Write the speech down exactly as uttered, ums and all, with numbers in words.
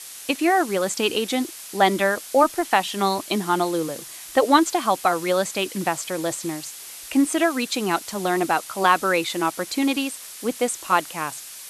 If you're a real estate agent, lender, or professional in Honolulu that wants to help our real estate investor listeners, consider reaching out to learn about collaboration opportunities with this podcast.